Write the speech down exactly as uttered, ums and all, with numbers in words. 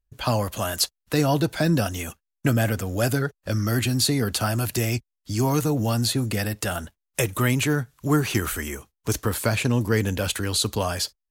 Power plants, they all depend on you. No matter the weather, emergency, or time of day, you're the ones who get it done. At Grainger, we're here for you with professional-grade industrial supplies.